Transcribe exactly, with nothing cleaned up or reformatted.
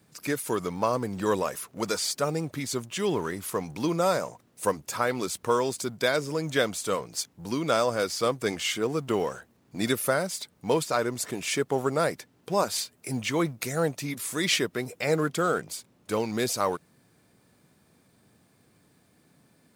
Gift for the mom in your life with a stunning piece of jewelry from Blue Nile. From timeless pearls to dazzling gemstones, Blue Nile has something she'll adore. Need it fast? Most items can ship overnight. Plus, enjoy guaranteed free shipping and returns. Don't miss our